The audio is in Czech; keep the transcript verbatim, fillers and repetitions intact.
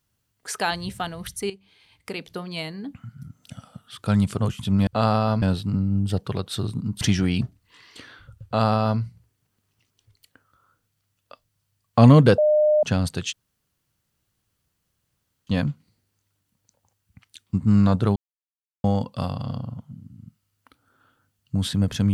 skalní fanoušci kryptoměn? Skalní fanoušci mě a za tohle, co křižují. A ano, jde částečně. Na druhou a musíme přemýšlet